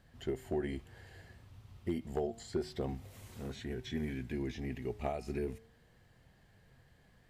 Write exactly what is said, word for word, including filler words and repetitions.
to a forty-eight volt system. Uh, so what you need to do is you need to go positive